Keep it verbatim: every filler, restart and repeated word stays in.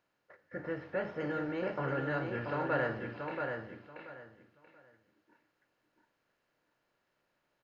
Cette espèce est nommée en l'honneur de Jean Balazuc.